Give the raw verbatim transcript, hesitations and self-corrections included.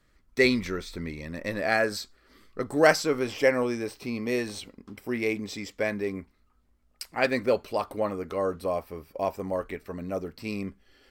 dangerous to me. And, and as aggressive as generally this team is, free agency spending, I think they'll pluck one of the guards off of off the market from another team